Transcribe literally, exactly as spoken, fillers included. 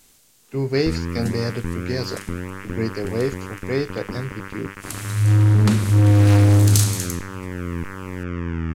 Two waves can be added together to create a wave for greater amplitude.